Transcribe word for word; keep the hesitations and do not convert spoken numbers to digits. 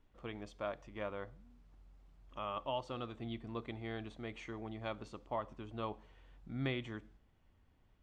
putting this back together. Uh, also, another thing, you can look in here and just make sure when you have this apart that there's no major